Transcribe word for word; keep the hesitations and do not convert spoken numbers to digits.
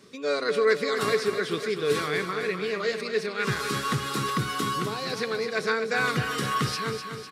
Domingo de resurrección, a ver si resucito yo, ¿eh? Madre mía, vaya fin de semana. Vaya semanita santa. San, san.